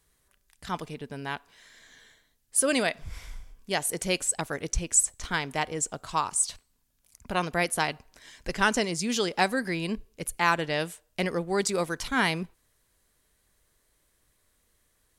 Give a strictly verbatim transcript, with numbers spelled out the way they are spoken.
complicated than that. So anyway, yes, it takes effort. It takes time. That is a cost. But on the bright side, the content is usually evergreen, it's additive, and it rewards you over time.